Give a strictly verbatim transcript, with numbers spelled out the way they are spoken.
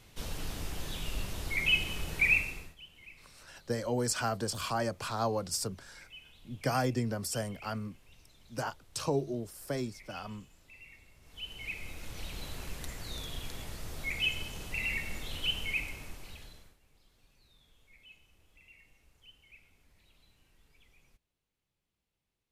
They always have this higher power that's guiding them, saying, I'm that total faith that I'm...